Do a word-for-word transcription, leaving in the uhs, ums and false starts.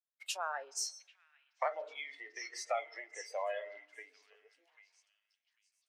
Tried. I'm not usually a big stout drinker, so I haven't been pleased with it.